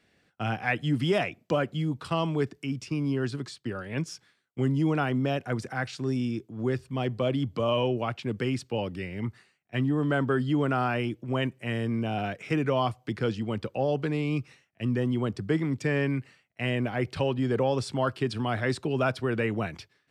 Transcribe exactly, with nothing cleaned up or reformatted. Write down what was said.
uh, at U V A. But you come with eighteen years of experience. When you and I met, I was actually with my buddy Bo watching a baseball game. And you remember you and I went and uh, hit it off because you went to Albany and then you went to Binghamton. And I told you that all the smart kids from my high school, that's where they went.